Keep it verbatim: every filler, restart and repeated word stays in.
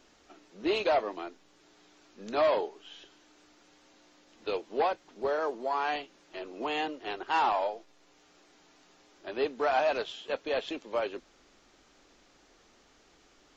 the government knows the what, where, why, and when, and how, and they I had a F B I supervisor